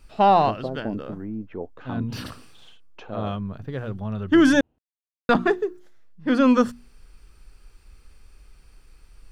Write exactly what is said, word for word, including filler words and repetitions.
Pause, Bender. Want to read your and, um, I think I had one other... He was in... he was in the...